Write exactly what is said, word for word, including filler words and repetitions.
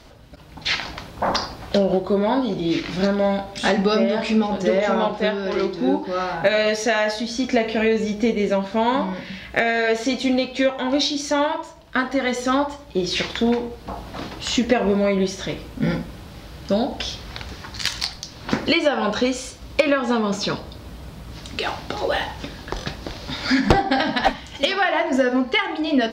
On recommande, il est vraiment super, album documentaire, documentaire pour le coup. Deux, euh, ça suscite la curiosité des enfants. Mmh. Euh, c'est une lecture enrichissante, intéressante et surtout superbement illustrée. Mmh. Donc, les inventrices et leurs inventions. Girl power. Et voilà, nous avons terminé notre